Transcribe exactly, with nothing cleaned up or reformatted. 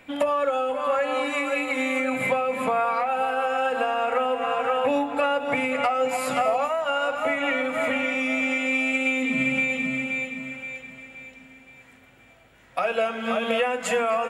ألم يجعل